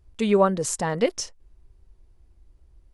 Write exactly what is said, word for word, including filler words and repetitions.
Do you understand it?